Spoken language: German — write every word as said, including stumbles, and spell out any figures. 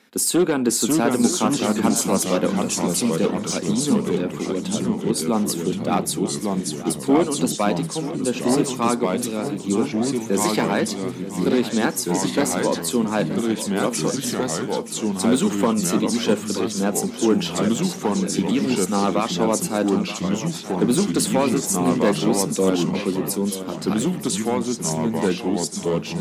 Das Zögern des sozialdemokratischen Kanzlers bei der Unterstützung der Ukraine und der Verurteilung Russlands führt dazu, dass Polen und das Baltikum in der Schlüsselfrage unserer Regierung der Sicherheit Friedrich Merz für die bessere Option halten. Zum Besuch von C D U-Chef Friedrich Merz in Polen schreibt die regierungsnahe Warschauer Zeitung: Der Besuch des Vorsitzenden der großen deutschen Oppositionspartei